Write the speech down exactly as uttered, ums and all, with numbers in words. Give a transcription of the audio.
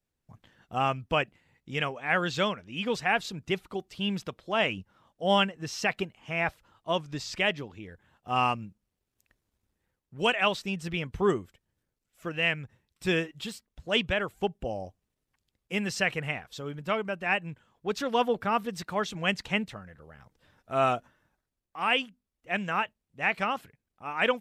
Um, but, you know, Arizona, the Eagles have some difficult teams to play on the second half of the schedule here. Um, what else needs to be improved for them to just play better football in the second half? So we've been talking about that, and what's your level of confidence that Carson Wentz can turn it around? Uh, I am not that confident. I don't